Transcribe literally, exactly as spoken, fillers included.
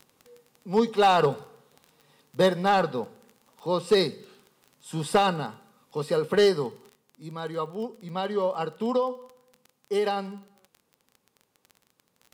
muy claro. Bernardo, José, Susana, José Alfredo y Mario, Abu, y Mario Arturo eran